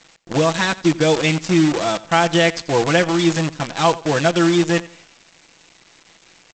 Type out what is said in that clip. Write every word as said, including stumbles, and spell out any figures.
will have to go into uh, projects for whatever reason, come out for another reason.